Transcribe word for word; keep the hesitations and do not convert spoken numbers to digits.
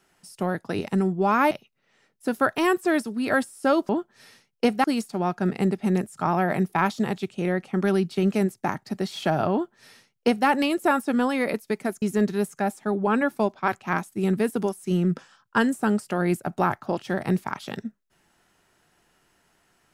historically and why? So for answers, we are so if that pleased to welcome independent scholar and fashion educator Kimberly Jenkins back to the show. If that name sounds familiar, it's because she's in to discuss her wonderful podcast, The Invisible Seam, Unsung Stories of Black Culture and Fashion.